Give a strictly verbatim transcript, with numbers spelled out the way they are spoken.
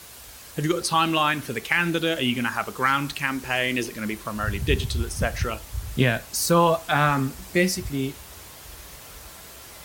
Have you got a timeline for the candidate? Are you going to have a ground campaign? Is it going to be primarily digital, et cetera? Yeah. So um, basically,